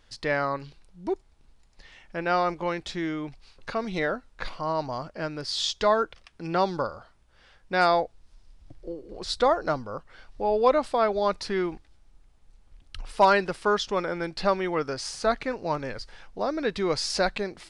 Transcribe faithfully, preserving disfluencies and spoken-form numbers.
down, boop. And now I'm going to come here, comma, and the start number. Now, start number, well, what if I want to find the first one and then tell me where the second one is? Well, I'm going to do a second